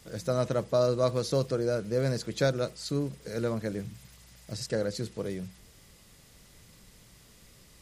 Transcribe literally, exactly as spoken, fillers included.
están atrapados bajo su autoridad, deben escuchar la, su, el Evangelio. Así es que agradecidos por ello.